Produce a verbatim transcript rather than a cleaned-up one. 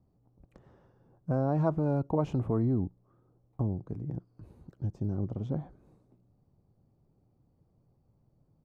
Uh, I have a question for you. Oh, كلي ناتي نعاود نرجع.